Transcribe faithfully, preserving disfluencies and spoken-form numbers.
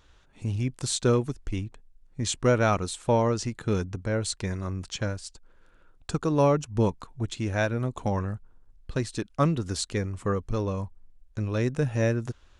He heaped the stove with peat. He spread out as far as he could the bearskin on the chest, took a large book which he had in a corner, placed it under the skin for a pillow, and laid the head of the